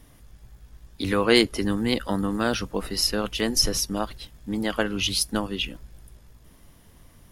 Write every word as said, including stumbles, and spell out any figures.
Il aurait été nommé en hommage au professeur Jens Esmark, minéralogiste norvégien.